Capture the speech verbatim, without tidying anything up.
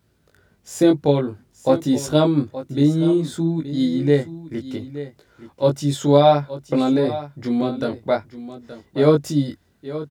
Saint Paul oti sram benyi su yiyile like, oti swa plan le jumadan kpa, e oti